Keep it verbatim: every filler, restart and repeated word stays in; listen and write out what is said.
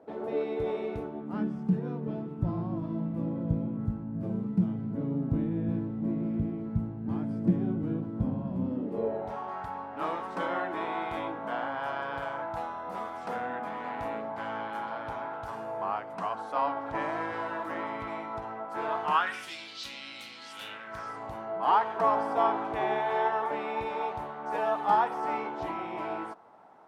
My cross I'll carry till I see Jesus.